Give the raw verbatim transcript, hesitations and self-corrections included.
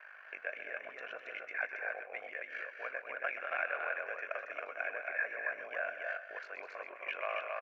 غذائية منتجة في الاتحاد الأوروبي، ولكن أيضا على واردات الأغذية والأعلاف الحيوانية، وسيفرض الإجراء